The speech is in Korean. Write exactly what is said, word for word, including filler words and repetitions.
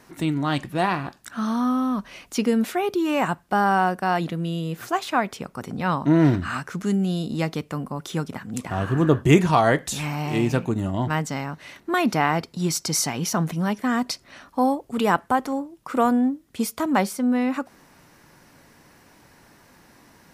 Something like that. 아, 지금 프레디의 아빠가 이름이 Fleshheart였거든요. 음. 아, 그분이 이야기했던 거 기억이 납니다. 아, 그분도 Big Heart에 네. 있었군요. 맞아요. My dad used to say something like that. 어, 우리 아빠도 그런 비슷한 말씀을 하고